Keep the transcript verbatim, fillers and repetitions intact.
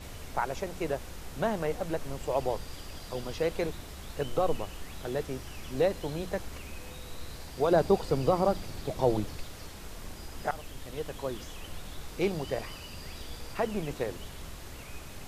فعلشان كده مهما يقابلك من صعوبات أو مشاكل، الضربة التي لا تميتك ولا تقسم ظهرك تقويك. اعرف إمكانياتك كويس، إيه المتاح. هدي مثال،